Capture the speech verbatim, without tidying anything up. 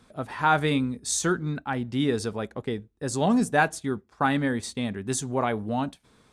of having certain ideas of like, okay, as long as that's your primary standard, this is what I want